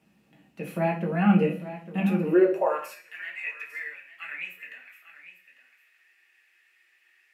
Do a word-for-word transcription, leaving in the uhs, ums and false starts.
diffract around it, enter the rear ports,